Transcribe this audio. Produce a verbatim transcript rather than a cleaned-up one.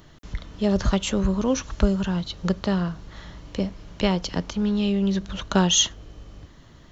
я вот хочу в игрушку поиграть гта пять а ты меня ее не запускашь